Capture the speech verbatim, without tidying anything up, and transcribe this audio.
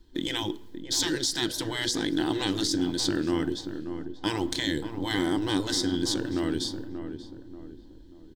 you know, certain steps to where it's like, no, I'm not listening to certain artists. I don't care where I'm not listening to certain artists.